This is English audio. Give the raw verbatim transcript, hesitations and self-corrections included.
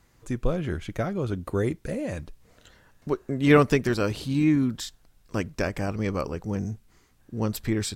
pleasure. Chicago is a great band. What, you don't think there's a huge like dichotomy about like when once Peter